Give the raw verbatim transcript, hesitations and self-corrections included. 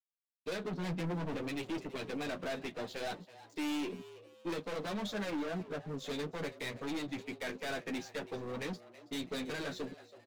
Toda persona tiempo, como también dijiste, con el tema de la práctica, o sea, si le colocamos a la I A las funciones, por ejemplo, identificar características comunes y encuentra las